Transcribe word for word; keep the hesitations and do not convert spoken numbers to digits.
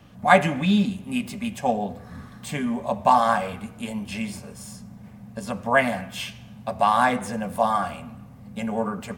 Why do we need to be told to abide in Jesus? As a branch abides in a vine in order to